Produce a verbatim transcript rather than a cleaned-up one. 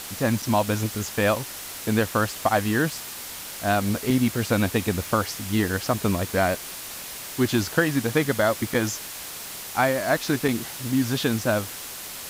ten small businesses fail in their first five years. Um, eighty percent, I think, in the first year, something like that, which is crazy to think about because I actually think musicians have